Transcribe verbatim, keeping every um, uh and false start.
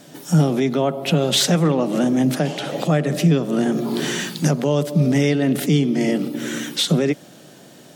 Uh, we got uh, several of them, in fact, quite a few of them. They're both male and female, so very